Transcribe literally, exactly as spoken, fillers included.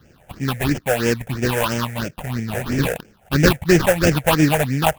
you know, baseball is because they were around like twenty years. And they, they some guys are probably one of nothing